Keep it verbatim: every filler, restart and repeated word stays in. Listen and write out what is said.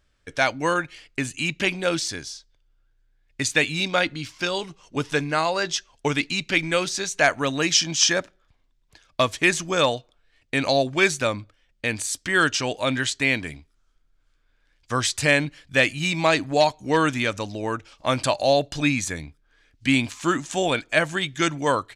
If that word is epignosis, it's that ye might be filled with the knowledge, or the epignosis, that relationship of his will in all wisdom and spiritual understanding. Verse ten, that ye might walk worthy of the Lord unto all pleasing, being fruitful in every good work,